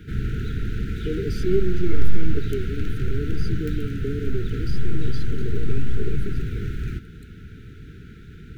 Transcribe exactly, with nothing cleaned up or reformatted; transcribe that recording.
خلاصه روزی رفتم به تهران فرا رسید و من بار با دستم از خانواده‌ام خداحافظی کردم.